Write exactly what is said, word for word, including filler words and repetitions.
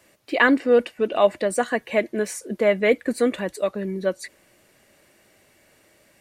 Die Antwort wird auf der Sachkenntnis der Weltgesundheitsorganisation.